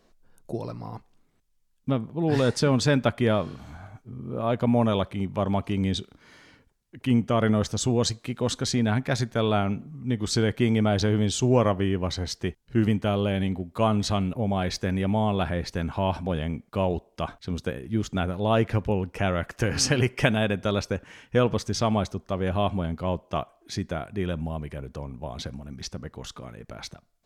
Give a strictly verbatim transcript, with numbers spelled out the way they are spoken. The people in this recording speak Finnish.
kuolemaa. Mä luulen, että se on sen takia aika monellakin varmaan Kingin, King-tarinoista suosikki, koska siinähän käsitellään niin kuin sille kingimäisen hyvin suoraviivaisesti, hyvin tälleen niin kuin kansanomaisten ja maanläheisten hahmojen kautta, semmoista just näitä likable characters, mm. eli näiden tällaisten helposti samaistuttavien hahmojen kautta sitä dilemmaa, mikä nyt on vaan semmoinen, mistä me koskaan ei päästä